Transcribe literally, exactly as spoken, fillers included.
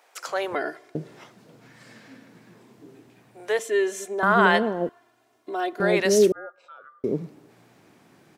Disclaimer. This is not my greatest work.